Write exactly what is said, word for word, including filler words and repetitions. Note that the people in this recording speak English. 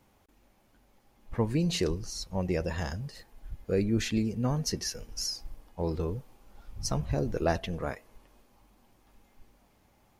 Provincials, on the other hand, were usually non-citizens, although some held the Latin right.